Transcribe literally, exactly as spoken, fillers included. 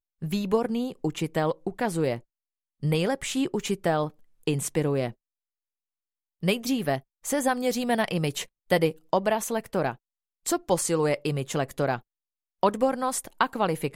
Výborný učitel ukazuje. Nejlepší učitel inspiruje. Nejdříve se zaměříme na image, tedy obraz lektora. Co posiluje image lektora? Odbornost a kvalifikace.